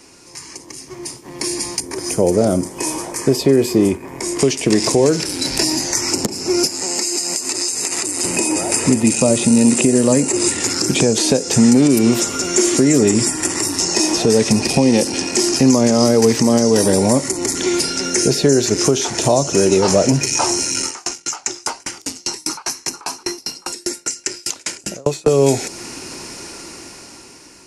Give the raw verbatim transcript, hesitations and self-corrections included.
Control them. This here is the push to record. With the flashing indicator light, which I have set to move freely so that I can point it in my eye, away from my eye, wherever I want. This here is the push to talk radio button. I also